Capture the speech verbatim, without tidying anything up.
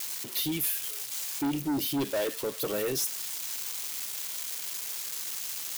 Motiv bilden hierbei Porträts